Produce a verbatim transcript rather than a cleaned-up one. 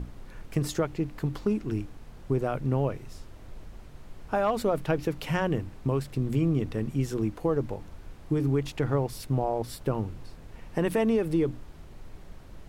constructed completely without noise. I also have types of cannon, most convenient and easily portable, with which to hurl small stones. And if any of the